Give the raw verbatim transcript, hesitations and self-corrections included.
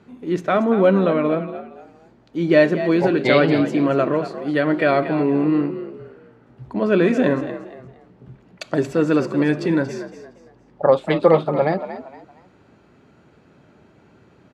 Y estaba muy bueno, la verdad. Y ya ese pollo se lo echaba yo encima al arroz. Y ya me quedaba como un... ¿Cómo se le dice? Estas de las comidas chinas. Arroz frito, arroz cantonés.